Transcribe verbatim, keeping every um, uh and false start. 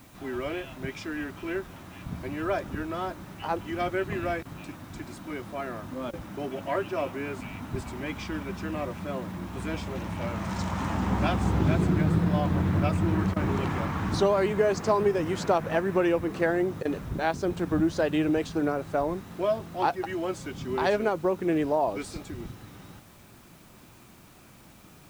We run it, make sure you're clear. And you're right, you're not, you have every right to, to display a firearm. Right. But what our job is, is to make sure that you're not a felon in possession of a firearm. That's, that's against the law. That's what we're trying to look at. So are you guys telling me that you stop everybody open carrying and ask them to produce I D to make sure they're not a felon? Well, I'll I, give you one situation. I have not broken any laws. Listen to me.